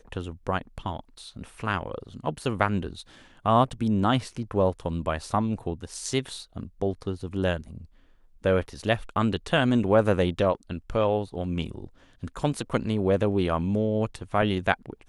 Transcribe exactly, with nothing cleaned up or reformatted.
spectres of bright parts, and flowers, and observandas, are to be nicely dwelt on by some called the sieves and bolters of learning, though it is left undetermined whether they dealt in pearls or meal, and consequently whether we are more to value that which